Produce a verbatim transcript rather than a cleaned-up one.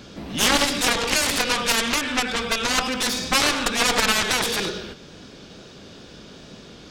Use the occasion of the amendment of the law to disband the organization